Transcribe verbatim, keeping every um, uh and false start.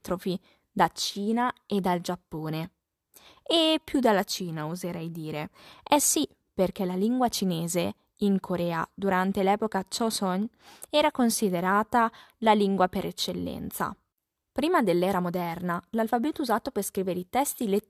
da Cina e dal Giappone. E più dalla Cina, oserei dire. Eh sì, perché la lingua cinese in Corea durante l'epoca Joseon era considerata la lingua per eccellenza. Prima dell'era moderna, l'alfabeto usato per scrivere i testi